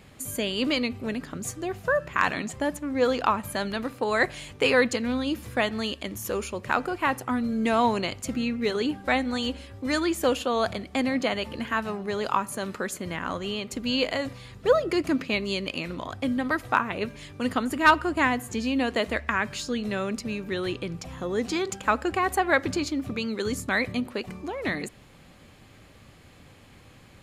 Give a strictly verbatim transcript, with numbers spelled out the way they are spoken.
Same in when it comes to their fur pattern, so that's really awesome. Number four, they are generally friendly and social. Calico cats are known to be really friendly, really social and energetic, and have a really awesome personality and to be a really good companion animal. And number five, when it comes to calico cats, did you know that they're actually known to be really intelligent? Calico cats have a reputation for being really smart and quick learners.